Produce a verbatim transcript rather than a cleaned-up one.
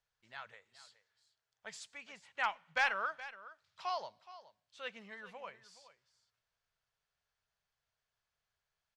nowadays. Like speaking, now better, call them so they can hear your voice.